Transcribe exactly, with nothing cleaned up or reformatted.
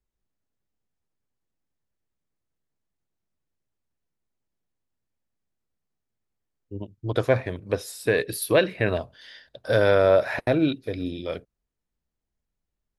متفهم، بس السؤال هنا، آه، هل